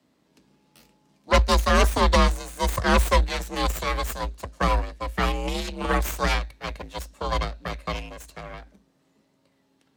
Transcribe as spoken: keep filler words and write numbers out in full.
What this also does is this also gives me a service link to play with. If I need more slack, I can just pull it up by cutting this tower up.